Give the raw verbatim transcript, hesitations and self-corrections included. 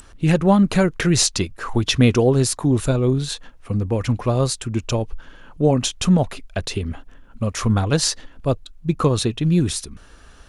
He had one characteristic which made all his schoolfellows, from the bottom class to the top, want to mock at him, not from malice, but because it amused them.